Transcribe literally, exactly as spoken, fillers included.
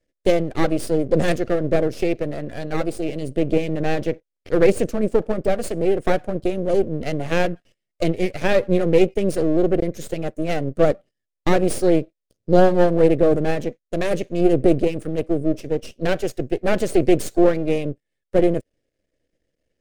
then obviously the Magic are in better shape, and, and, and obviously in his big game, the Magic erased a twenty-four point deficit, made it a five-point game late, and, and had and it had you know made things a little bit interesting at the end. But obviously, long, long way to go. The Magic, the Magic need a big game from Nikola Vucevic, not just a not just a big scoring game, but in a